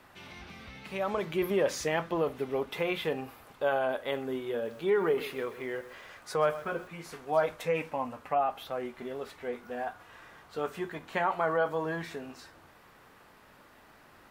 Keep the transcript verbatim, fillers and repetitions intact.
Okay, I'm going to give you a sample of the rotation uh, and the uh, gear ratio here. So I've put a piece of white tape on the prop so you could illustrate that. So if you could count my revolutions,